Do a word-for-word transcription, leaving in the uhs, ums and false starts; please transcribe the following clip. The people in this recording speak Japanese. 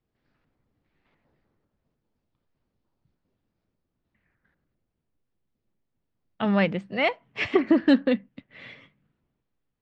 甘いですね。